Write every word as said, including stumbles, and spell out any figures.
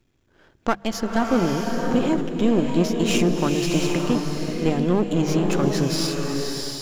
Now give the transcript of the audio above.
But as a government, we have to deal with this issue honestly speaking. There are no easy choices.